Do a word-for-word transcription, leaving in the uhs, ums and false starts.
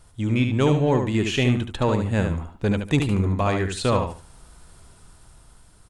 You need no more be ashamed of telling him than of thinking them by yourself.